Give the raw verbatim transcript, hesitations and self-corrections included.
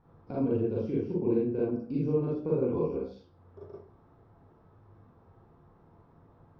amb vegetació suculenta i zones pedregoses.